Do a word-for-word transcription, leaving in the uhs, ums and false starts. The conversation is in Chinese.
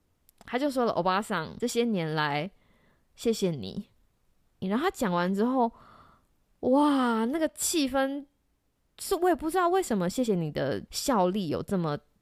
他就说了，欧巴桑，这些年来谢谢你。然后他讲完之后，哇，那个气氛是我也不知道为什么谢谢你的效力有这么